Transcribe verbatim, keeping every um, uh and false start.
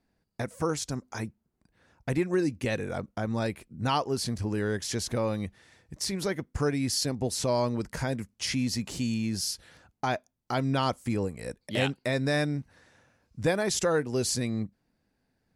at first I'm, I I didn't really get it. I'm, I'm like not listening to lyrics, just going, it seems like a pretty simple song with kind of cheesy keys. I, I'm not feeling it. Yeah. And and then then I started listening